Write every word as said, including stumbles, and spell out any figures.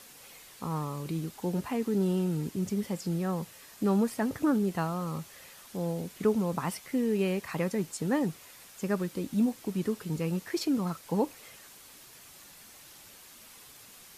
아, 우리 육공팔구 님 인증사진이요. 너무 상큼합니다. 어, 비록 뭐 마스크에 가려져 있지만 제가 볼 때 이목구비도 굉장히 크신 것 같고